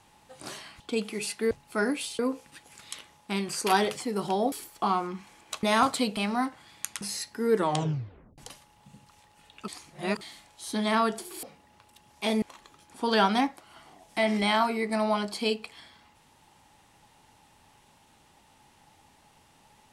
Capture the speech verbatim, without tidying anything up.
Take your screw first and slide it through the hole. Um, now take the camera, screw it on. So now it's and fully on there. And now you're gonna want to take